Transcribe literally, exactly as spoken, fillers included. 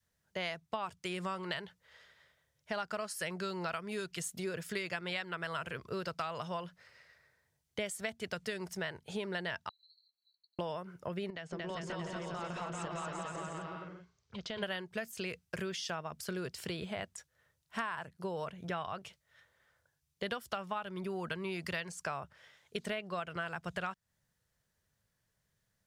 Det är party i vagnen. Hela karossen gungar och mjukisdjur flyger med jämna mellanrum utåt alla håll. Det är svettigt och tungt, men himlen är blå och vinden som blåser har halsen. Jag känner en plötslig rush av absolut frihet. Här går jag. Det doftar av varm jord och ny grönska i trädgårdarna eller på terrassen.